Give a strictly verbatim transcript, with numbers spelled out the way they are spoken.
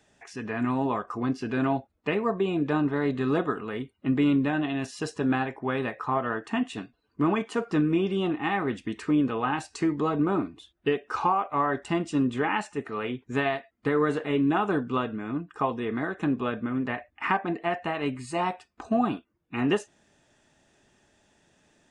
accidental or coincidental. They were being done very deliberately and being done in a systematic way that caught our attention. When we took the median average between the last two blood moons, it caught our attention drastically that there was another blood moon called the American blood moon that happened at that exact point. And this